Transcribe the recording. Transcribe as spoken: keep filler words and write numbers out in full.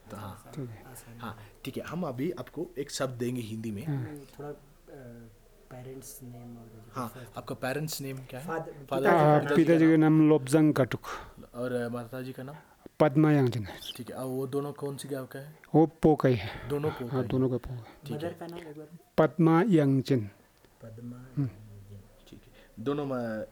तो हाँ हाँ ठीक है, हम अभी आपको एक शब्द देंगे हिंदी में, थोड़ा पेरेंट्स नेम। हाँ, आपका पेरेंट्स नेम क्या है? फादर, पिताजी का नाम लोब्जांग काटुक और माताजी का नाम पद्मा यांगजन। ठीक है, और वो दोनों कौन सी गाँव का है? वो पोकाई है, दोनों पोकाई। हाँ, दोनों का पोकाई। मदर का नाम पद्मा यांगजन। पद्मा, ठीक है, दोनों